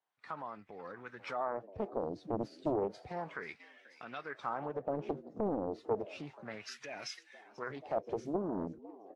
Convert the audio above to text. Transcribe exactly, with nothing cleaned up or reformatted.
come on board with a jar of pickles for the steward's pantry, another time with a bunch of prunes for the chief mate's desk, where he kept his lube.